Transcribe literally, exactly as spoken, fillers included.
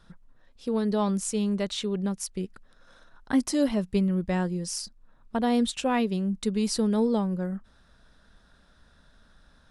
he went on, seeing that she would not speak. "I too have been rebellious, but I am striving to be so no longer."